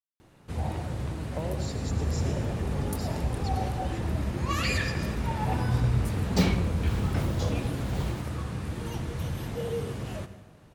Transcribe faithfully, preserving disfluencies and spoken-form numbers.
All sixty-six is